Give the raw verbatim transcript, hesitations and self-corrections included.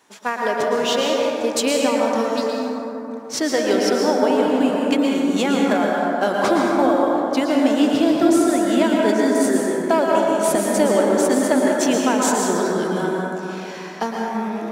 par le projet de Dieu dans notre vie。是的，有时候我也会跟你一样的呃困惑，觉得每一天都是一样的日子，到底神在我的身上的计划是如何呢？嗯。